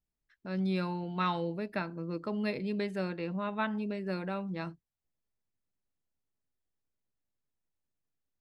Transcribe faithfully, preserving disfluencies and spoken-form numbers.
ờ, nhiều màu với cả rồi công nghệ như bây giờ để hoa văn như bây giờ đâu nhỉ.